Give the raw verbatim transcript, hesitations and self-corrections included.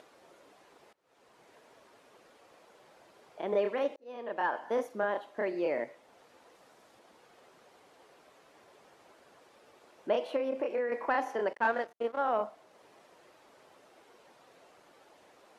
And they rake in about this much per year. Make sure you put your request in the comments below.